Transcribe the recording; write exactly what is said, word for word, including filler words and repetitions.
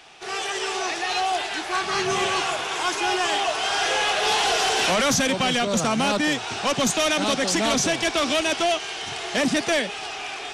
Ωραίο σερί πάλι από το Σταμάτη. Όπως τώρα με το δεξί κλωσέ και το γόνατο έρχεται